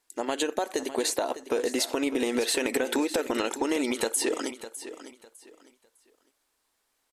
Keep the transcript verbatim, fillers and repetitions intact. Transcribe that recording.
La maggior parte di quest'app è disponibile in versione gratuita con alcune limitazioni.